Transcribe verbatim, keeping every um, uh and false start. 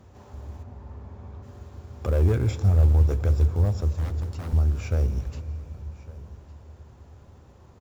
Проверочная работа пятый класс, ответить Мальшайник.